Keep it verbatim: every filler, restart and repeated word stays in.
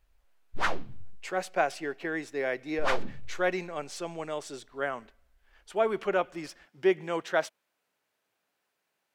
Trespass here carries the idea of treading on someone else's ground. That's why we put up these big no trespass